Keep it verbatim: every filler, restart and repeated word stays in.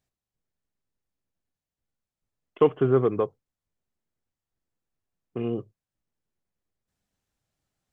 شفت سيفن ده. مم.